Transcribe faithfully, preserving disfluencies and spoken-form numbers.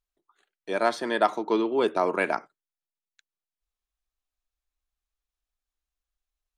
Errazenera joko dugu eta aurrera.